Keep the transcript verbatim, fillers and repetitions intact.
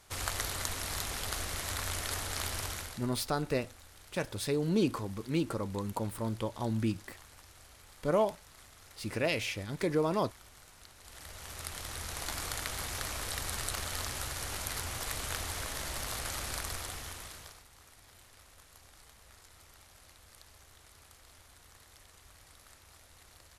Nonostante, certo, sei un microb, microbo in confronto a un big, però si cresce, anche giovanotti.